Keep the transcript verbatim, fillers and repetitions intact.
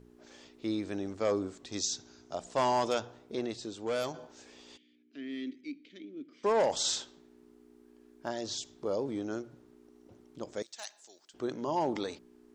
He even involved his uh, father in it as well. And it came across as, well, you know, not very tactful, to put it mildly.